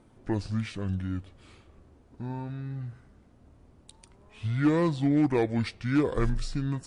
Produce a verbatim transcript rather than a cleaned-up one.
was Licht angeht. Ähm, hier so, da wo ich stehe, ein bisschen